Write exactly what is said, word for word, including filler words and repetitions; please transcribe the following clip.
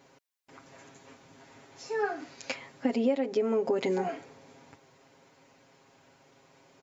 Карьера Димы Горина.